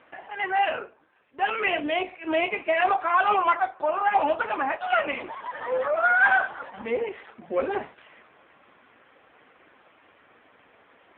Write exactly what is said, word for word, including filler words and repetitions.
දැන් මේ මේක මේක කෑම කාලම මට කොරලා හොදටම හැදුණානේ. මේ බොල